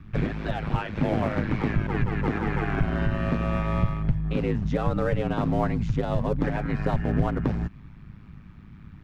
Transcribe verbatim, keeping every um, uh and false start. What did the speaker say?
Hit that high board. It is Joe on the Radio Now Morning Show. Hope you're having yourself a wonderful